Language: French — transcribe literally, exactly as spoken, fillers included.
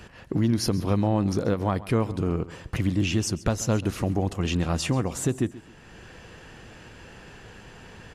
Oui, nous sommes vraiment, nous avons à cœur de privilégier ce passage de flambeau entre les générations. Alors cet été,